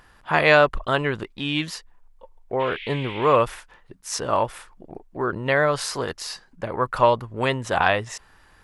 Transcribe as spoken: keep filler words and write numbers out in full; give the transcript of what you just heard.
High up under the eaves or in the roof itself were narrow slits that were called wind's eyes.